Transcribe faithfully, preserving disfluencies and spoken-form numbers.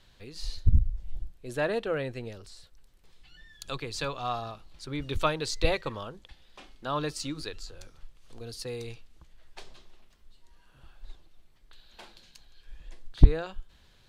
Is that it or anything else? Okay, so uh, so we've defined a stare command. Now let's use it. So I'm gonna say clear